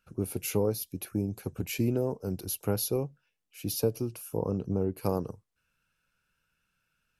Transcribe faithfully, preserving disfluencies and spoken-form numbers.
With a choice between cappuccino and espresso, she settled for an Americano.